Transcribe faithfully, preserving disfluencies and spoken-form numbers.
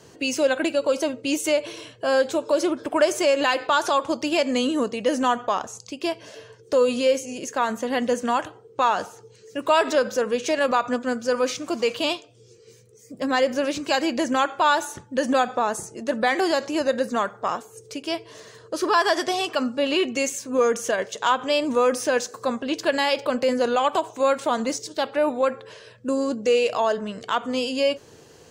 Piece हो, लकड़ी का कोई सा भी पीस से, कोई से भी टुकड़े से लाइट पास आउट होती है? नहीं होती, डज नॉट पास। ठीक है, तो ये इसका आंसर है, does not pass. Record your observation, अब आपने अपने ऑब्जर्वेशन को देखें। हमारी ऑब्जर्वेशन क्या थी? Does not pass, does not pass, इधर बैंड हो जाती है, उधर डज नॉट पास। ठीक है, उसके बाद आ जाते हैं कंप्लीट दिस वर्ड सर्च। आपने इन वर्ड सर्च को कंप्लीट करना है। It contains a lot of word from this chapter, what do they all mean. आपने ये